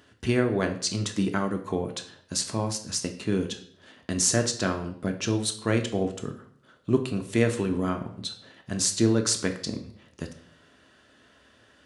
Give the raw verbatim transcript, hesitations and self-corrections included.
Pierre went into the outer court as fast as they could, and sat down by Jove's great altar, looking fearfully round, and still expecting that